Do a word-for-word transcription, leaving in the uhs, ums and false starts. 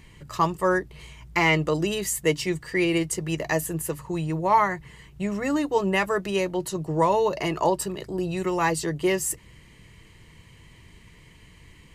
comfort and beliefs that you've created to be the essence of who you are, you really will never be able to grow and ultimately utilize your gifts